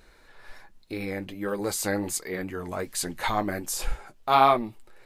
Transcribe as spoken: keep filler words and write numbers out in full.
and your listens and your likes and comments. Um,